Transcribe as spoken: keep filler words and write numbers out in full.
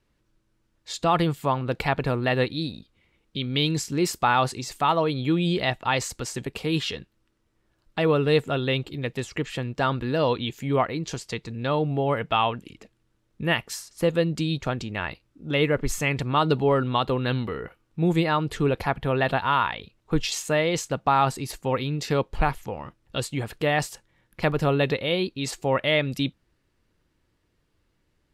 Starting from the capital letter E, it means this BIOS is following U E F I specification. I will leave a link in the description down below if you are interested to know more about it. Next, seven D twenty-nine. They represent motherboard model number. Moving on to the capital letter I, which says the BIOS is for Intel platform. As you have guessed, capital letter A is for A M D.